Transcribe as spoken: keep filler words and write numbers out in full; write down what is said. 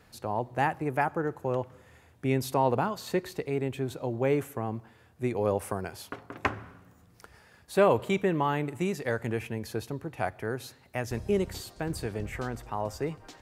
installed, that the evaporator coil be installed about six to eight inches away from the oil furnace. So keep in mind these air conditioning system protectors as an inexpensive insurance policy